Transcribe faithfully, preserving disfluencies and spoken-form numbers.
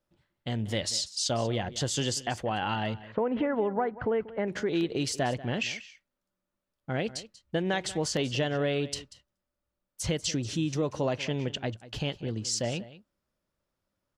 and this. So yeah, just so just F Y I. So in here, we'll right click and create a static mesh. All right. Then next we'll say generate tetrahedral collection, which I can't really say.